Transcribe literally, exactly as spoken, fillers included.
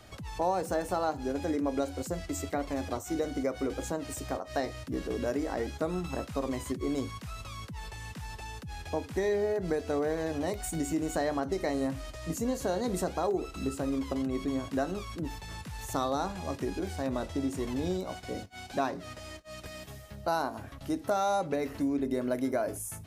Oh, saya salah. Ternyata lima belas persen physical penetrasi dan tiga puluh persen physical attack gitu dari item Raptor Massive ini. Oke, B T W next di sini saya mati kayaknya. Di sini saya bisa tahu, bisa nyimpen itunya dan salah waktu itu saya mati di sini. Oke, die. Nah, kita back to the game lagi guys.